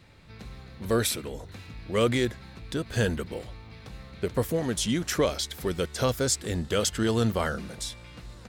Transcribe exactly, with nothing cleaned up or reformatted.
Versatile, rugged, dependable. The performance you trust for the toughest industrial environments.